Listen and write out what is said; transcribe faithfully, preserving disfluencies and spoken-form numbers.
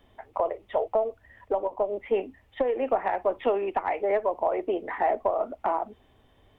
過嚟做工攞個工簽，所以呢個係一個最大嘅一個改變，係一個啊